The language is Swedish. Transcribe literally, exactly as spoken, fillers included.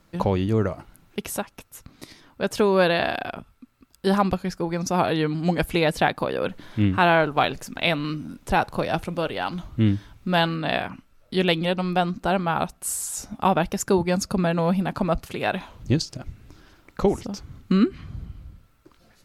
kojor då. Exakt. Och jag tror eh, i Hambarsjöskogen så har ju många fler trädkojor. Mm. Här har det varit liksom en trädkoja från början. Mm. Men eh, ju längre de väntar med att avverka skogen så kommer det nog hinna komma upp fler. Just det. Coolt. Mm.